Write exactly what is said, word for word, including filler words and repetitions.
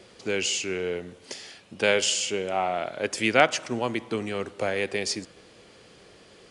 das, das atividades que no âmbito da União Europeia têm sido